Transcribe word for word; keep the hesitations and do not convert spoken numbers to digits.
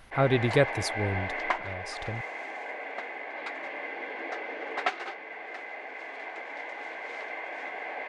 How did he get this wound? I asked him.